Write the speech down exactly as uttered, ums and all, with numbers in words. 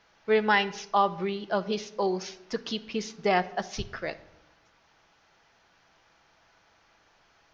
reminds Aubrey of his oath to keep his death a secret.